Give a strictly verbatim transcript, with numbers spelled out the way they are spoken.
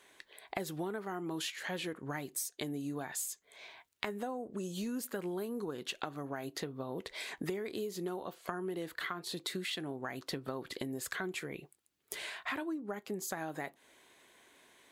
as one of our most treasured rights in the U S. And though we use the language of a right to vote, there is no affirmative constitutional right to vote in this country. How do we reconcile that